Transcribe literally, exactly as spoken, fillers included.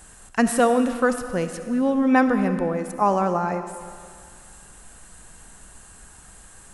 And so in the first place, we will remember him, boys, all our lives.